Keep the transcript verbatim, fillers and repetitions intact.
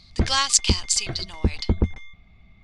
The glass cat seemed annoyed.